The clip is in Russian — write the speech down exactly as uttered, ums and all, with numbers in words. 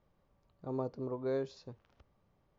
а матом ругаешься